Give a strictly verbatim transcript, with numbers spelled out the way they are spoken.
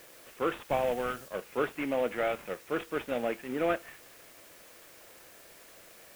first follower, our first email address, our first person that likes, and you know what?